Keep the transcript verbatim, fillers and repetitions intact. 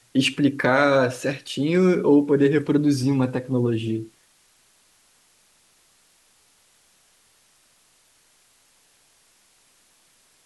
explicar certinho ou poder reproduzir uma tecnologia.